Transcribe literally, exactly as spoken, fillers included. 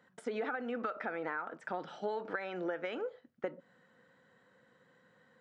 So you have a new book coming out. It's called Whole Brain Living. The